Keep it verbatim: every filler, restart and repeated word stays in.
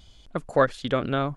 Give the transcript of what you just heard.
Of course you don't know.